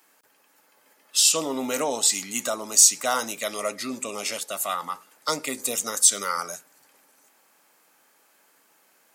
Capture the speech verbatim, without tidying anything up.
Sono numerosi gli italo-messicani che hanno raggiunto una certa fama, anche internazionale.